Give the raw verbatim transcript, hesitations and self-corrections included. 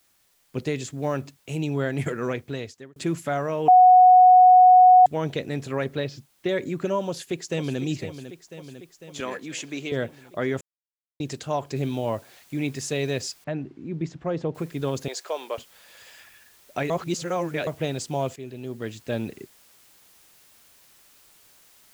but they just weren't anywhere near the right place. They were too far out, weren't getting into the right places. There, you can almost fix them in a meeting. You know, you should be here, or you need to talk to him more. You need to say this, and you'd be surprised how quickly those things come. But I they're already playing a small field in Newbridge, then